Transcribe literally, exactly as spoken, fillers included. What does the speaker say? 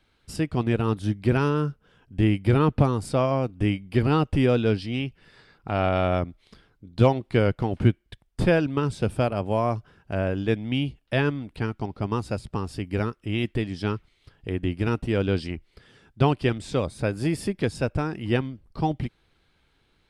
C'est qu'on est rendu grand, des grands penseurs, des grands théologiens, euh, donc euh, qu'on peut tellement se faire avoir. Euh, l'ennemi aime quand on commence à se penser grand et intelligent et des grands théologiens. Donc, il aime ça. Ça dit ici que Satan, il aime compliquer.